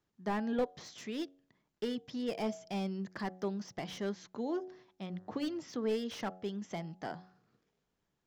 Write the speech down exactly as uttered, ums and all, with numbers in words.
Dunlop Street, A P S N Katong Special School, and Queensway Shopping Centre.